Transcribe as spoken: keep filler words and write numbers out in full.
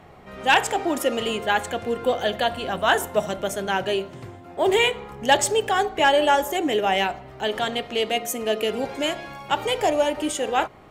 राज कपूर से मिली। राज कपूर को अलका की आवाज बहुत पसंद आ गई। उन्हें लक्ष्मीकांत प्यारेलाल से मिलवाया। अलका ने प्लेबैक सिंगर के रूप में अपने करियर की शुरुआत